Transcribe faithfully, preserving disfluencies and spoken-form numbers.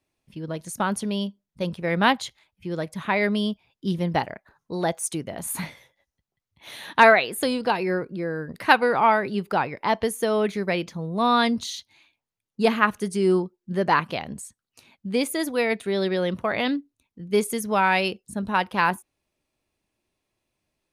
If you would like to sponsor me, thank you very much. If you would like to hire me, even better. Let's do this. All right. So you've got your, your cover art, you've got your episodes, you're ready to launch. You have to do the back ends. This is where it's really, really important. This is why some podcasts